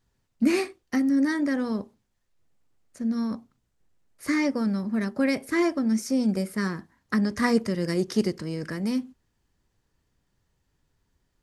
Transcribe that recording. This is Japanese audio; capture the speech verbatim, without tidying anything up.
ね、あの、なんだろう、その、最後の、ほら、これ、最後のシーンでさ、あのタイトルが生きるというかね。